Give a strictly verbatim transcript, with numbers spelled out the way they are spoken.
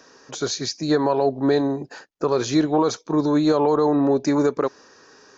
Assistíem a l'augment de les gírgoles produïa alhora un motiu de preocupació.